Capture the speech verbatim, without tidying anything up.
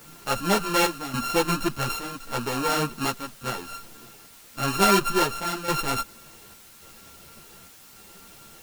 at not less than seventy percent of the world market price. Anxiety of farmers has